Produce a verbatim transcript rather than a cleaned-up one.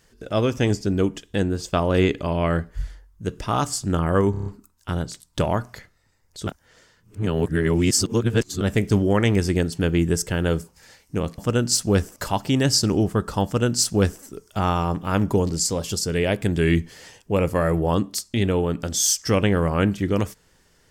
Other things to note in this valley are the path's narrow and it's dark. So, you know, you're always look at it. And I think the warning is against maybe this kind of, you know, confidence with cockiness and overconfidence with, um, I'm going to Celestial City, I can do whatever I want, you know, and, and strutting around. You're going to